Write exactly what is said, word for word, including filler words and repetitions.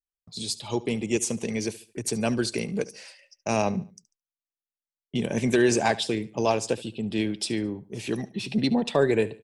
just hoping to get something as if it's a numbers game. But, um, you know, I think there is actually a lot of stuff you can do to, if you're, if you can be more targeted,